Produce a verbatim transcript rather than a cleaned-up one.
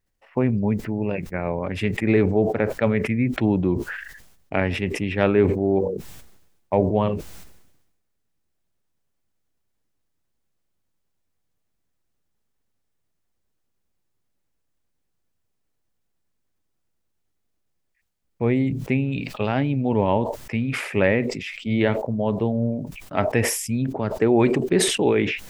Foi muito legal. A gente levou praticamente de tudo. A gente já levou alguma. Foi, tem, lá em Muro Alto tem flats que acomodam até cinco, até oito pessoas.